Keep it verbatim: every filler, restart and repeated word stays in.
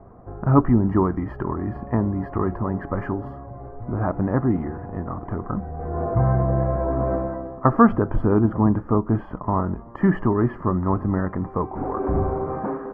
I hope you enjoy these stories and these storytelling specials that happen every year in October. Our first episode is going to focus on two stories from North American folklore.